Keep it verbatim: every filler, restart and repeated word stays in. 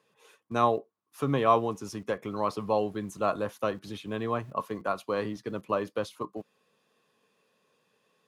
Now, for me, I want to see Declan Rice evolve into that left eight position anyway. I think that's where he's going to play his best football.